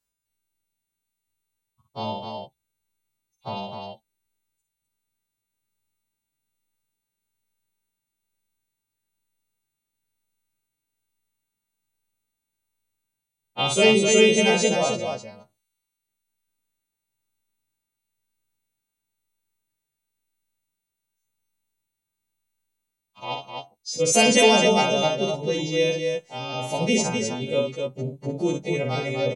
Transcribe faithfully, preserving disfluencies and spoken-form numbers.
好，好，啊，所以所以现在现在多少钱了？好好，是三千万能买到它不同的一些啊房地产的一个一个不不固定的买那个